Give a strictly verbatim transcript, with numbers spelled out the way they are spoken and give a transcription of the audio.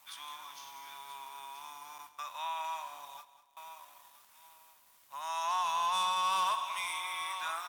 آب میدم